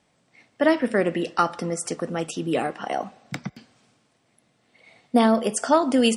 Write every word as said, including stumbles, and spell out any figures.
But I prefer to be optimistic with my T B R pile. Now, it's called Dewey's